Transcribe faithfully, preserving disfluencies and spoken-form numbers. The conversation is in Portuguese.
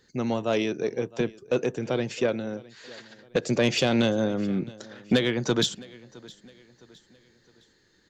na moda aí a, a, a, a tentar enfiar na a tentar enfiar na, na garganta das